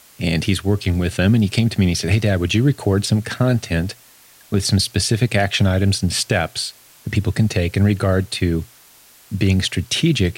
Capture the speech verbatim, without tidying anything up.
and he's working with them. And he came to me and he said, hey, Dad, would you record some content with some specific action items and steps that people can take in regard to being strategic